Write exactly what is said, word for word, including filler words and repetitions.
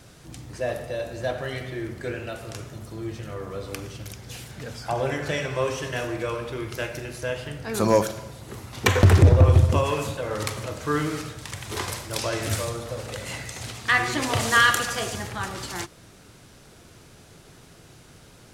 Is that, uh, does that bring you to good enough of a conclusion or a resolution? Yes. I'll entertain a motion that we go into executive session. So moved. All those opposed or approved? Nobody opposed? Okay. Action will not be taken upon return.